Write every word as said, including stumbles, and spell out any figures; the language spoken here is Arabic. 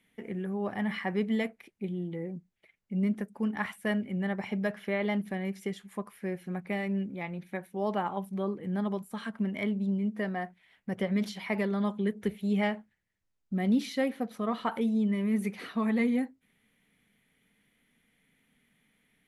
اللي هو أنا حابب لك ال إن أنت تكون أحسن، إن أنا باحبك فعلًا، فأنا نفسي أشوفك في في مكان يعني ف في وضع أفضل، إن أنا بانصحك من قلبي إن أنت ما ما تعملش الحاجة اللي أنا غلطت فيها. مانيش شايفة بصراحة أي نماذج حواليّا.